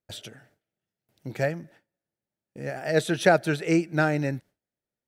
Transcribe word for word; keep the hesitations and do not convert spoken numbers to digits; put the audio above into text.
Esther. Okay? Yeah, Esther chapters eight, nine, and